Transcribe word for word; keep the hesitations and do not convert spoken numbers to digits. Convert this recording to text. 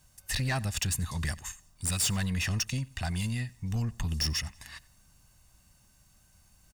Triada wczesnych objawów. Zatrzymanie miesiączki, plamienie, ból podbrzusza.